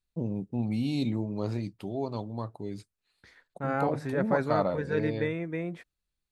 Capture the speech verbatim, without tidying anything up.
Um, um milho, uma azeitona, alguma coisa. Com Ah, pão você já puma, faz uma cara, coisa ali é. bem, bem diferente.